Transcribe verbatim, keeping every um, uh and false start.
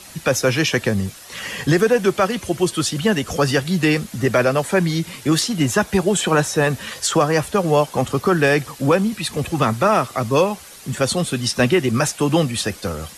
passagers chaque année. Les vedettes de Paris proposent aussi bien des croisières guidées, des balades en famille et aussi des apéros sur la Seine, soirées after work entre collègues ou amis puisqu'on trouve un bar à bord, une façon de se distinguer des mastodontes du secteur.